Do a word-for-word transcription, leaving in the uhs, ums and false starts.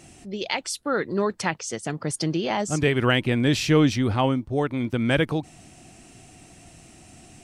The Expert North Texas. I'm Kristen Diaz. I'm David Rankin. This shows you how important the medical